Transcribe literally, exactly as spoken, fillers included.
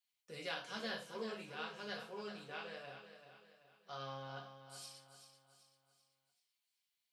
等一下，他在佛罗里达，他在佛罗里达的呃